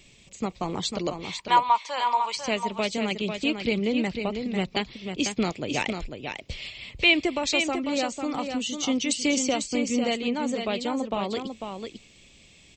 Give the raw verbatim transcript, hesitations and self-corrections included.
planlaşdırılıb. Məlumatı Novosti Azərbaycan Agentliyi Kremlin mətbuat xidmətinə istinadla yayıb. B M T Baş Assambleyasının altmış üçüncü sessiyasının gündəliyini Azərbaycanla bağlı